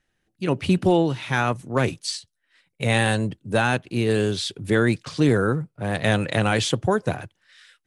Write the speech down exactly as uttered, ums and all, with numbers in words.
you know, people have rights, and that is very clear, and, and I support that.